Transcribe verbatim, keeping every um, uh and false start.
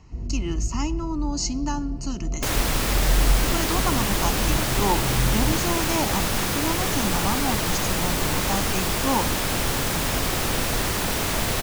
生きる才能の診断ツールです。これどんなものかっていうと、ウェブ上であのひゃくななじゅうななもんの質問に答えていくと、